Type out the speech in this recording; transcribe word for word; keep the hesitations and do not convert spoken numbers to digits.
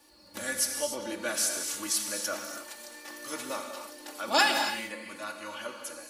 It's probably best if we split up. Good luck. I wouldn't have made it without your help today.